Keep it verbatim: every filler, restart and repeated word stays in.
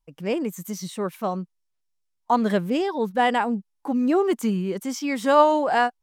ik weet niet, het is een soort van andere wereld, bijna een community. Het is hier zo... Uh,